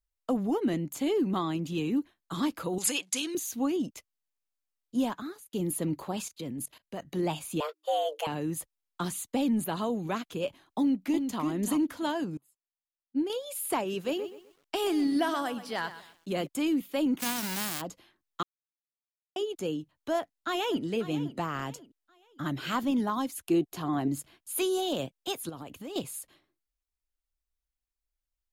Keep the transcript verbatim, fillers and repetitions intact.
A woman too, mind you. I calls it dim sweet. You're asking some questions, but bless you, here goes. I spends the whole racket on good times and clothes. Me saving? Elijah, you do think I'm mad. I'm a lady, but I ain't living bad. I'm having life's good times. See here, it's like this.